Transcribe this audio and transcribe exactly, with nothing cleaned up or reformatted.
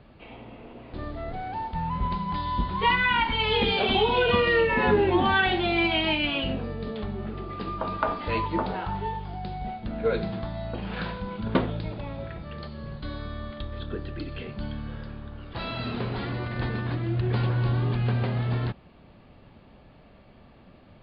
Good. It's good to be the king.